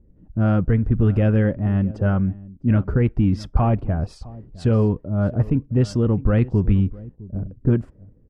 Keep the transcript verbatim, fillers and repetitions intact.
uh, bring people together and, um, you know, create these podcasts. So uh, I think this little break will be uh, good